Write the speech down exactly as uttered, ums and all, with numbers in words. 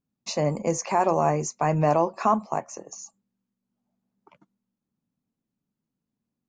This reaction is catalyzed by metal complexes.